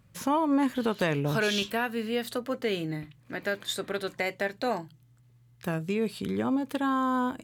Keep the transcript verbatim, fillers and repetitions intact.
μέχρι το τέλος. Χρονικά, Βιβί, αυτό πότε είναι? Μετά στο πρώτο τέταρτο? Τα δύο χιλιόμετρα